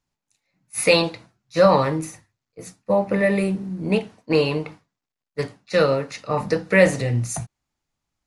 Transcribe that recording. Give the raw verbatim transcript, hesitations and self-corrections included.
Saint John's is popularly nicknamed the Church of the Presidents.